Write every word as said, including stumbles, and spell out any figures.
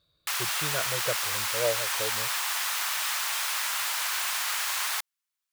Did she not make up for him for all her coldness?